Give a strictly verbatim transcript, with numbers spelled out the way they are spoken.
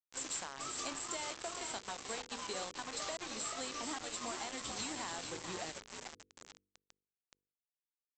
exercise. Instead, focus on how great you feel, how much better you sleep, and how much more energy you have when you edit.